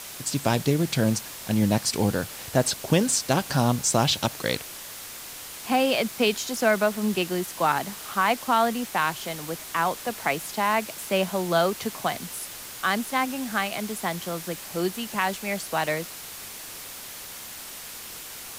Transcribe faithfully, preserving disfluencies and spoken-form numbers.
sixty-five day returns on your next order. That's quince.com slash upgrade. Hey, it's Paige DeSorbo from Giggly Squad. High quality fashion without the price tag. Say hello to Quince. I'm snagging high-end essentials like cozy cashmere sweaters,